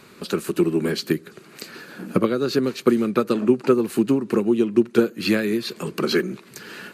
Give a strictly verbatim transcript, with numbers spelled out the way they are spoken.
el nostre futur domèstic. A vegades hem experimentat el dubte del futur, però avui el dubte ja és el present.